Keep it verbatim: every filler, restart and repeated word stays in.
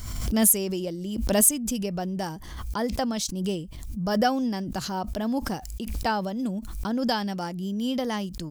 ರತ್ನಸೇವೆಯಲ್ಲಿ ಪ್ರಸಿದ್ಧಿಗೆ ಬಂದ ಅಲ್ತಮಷ್‌ನಿಗೆ ಬದೌನ್‌ನಂತಹ ಪ್ರಮುಖ ಇಕ್ಟಾವನ್ನು ಅನುದಾನವಾಗಿ ನೀಡಲಾಯಿತು.